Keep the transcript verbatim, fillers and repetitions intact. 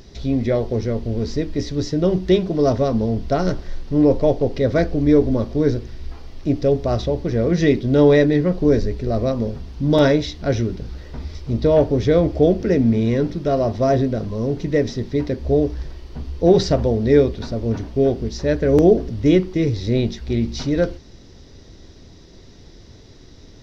um pouquinho de álcool gel com você, porque se você não tem como lavar a mão, tá num local qualquer, vai comer alguma coisa, então passa o álcool gel. O jeito não é a mesma coisa que lavar a mão, mas ajuda. Então o álcool gel é um complemento da lavagem da mão, que deve ser feita com ou sabão neutro, sabão de coco, etcétera, ou detergente, porque ele tira